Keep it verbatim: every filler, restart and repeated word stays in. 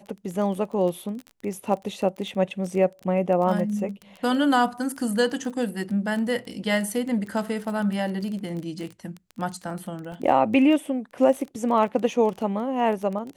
artık bizden uzak olsun. Biz tatlış tatlış maçımızı yapmaya devam Aynen. etsek. Sonra ne yaptınız? Kızları da çok özledim. Ben de gelseydim bir kafeye falan bir yerlere gidelim diyecektim maçtan sonra. Ya biliyorsun klasik bizim arkadaş ortamı her zaman.